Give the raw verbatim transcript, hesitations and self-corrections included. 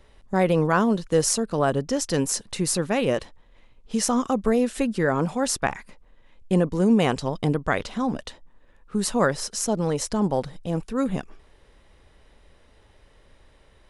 Riding round this circle at a distance to survey it, he saw a brave figure on horseback, in a blue mantle and a bright helmet, whose horse suddenly stumbled and threw him.